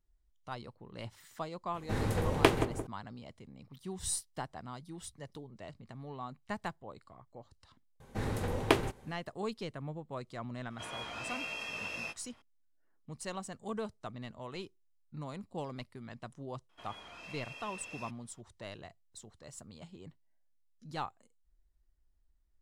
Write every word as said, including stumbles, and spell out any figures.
tai joku leffa, joka oli jotenkin romanttinen, sitten mä aina mietin niin kuin just tätä, nämä on just ne tunteet, mitä mulla on tätä poikaa kohtaan. Näitä oikeita mopopoikia mun elämässä on tasan yksi, mutta sellaisen odottaminen oli noin kolmekymmentä vuotta vertauskuva mun suhteelle suhteessa miehiin. Ja